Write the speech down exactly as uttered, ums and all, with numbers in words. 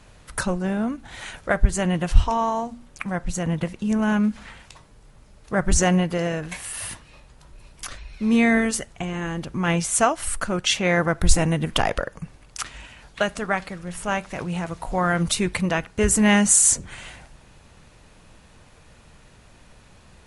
Kaloum, Representative Hall, Representative Elam, Representative Mears, and myself, co-chair Representative Dybert. Let the record reflect that we have a quorum to conduct business.